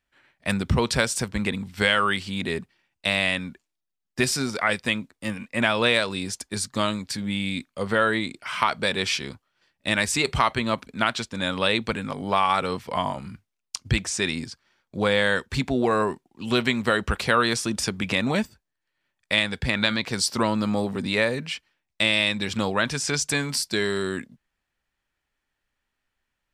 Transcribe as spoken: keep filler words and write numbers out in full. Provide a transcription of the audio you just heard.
And the protests have been getting very heated. And this is, I think, in, in L A at least, is going to be a very hotbed issue. And I see it popping up not just in L A, but in a lot of um, big cities where people were living very precariously to begin with. And the pandemic has thrown them over the edge. And there's no rent assistance. There,